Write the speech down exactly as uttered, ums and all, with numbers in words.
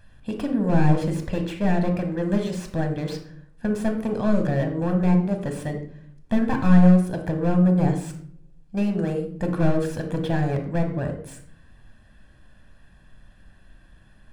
He can derive his patriotic and religious splendors from something older and more magnificent than the aisles of the Romanesque, namely the groves of the giant redwoods.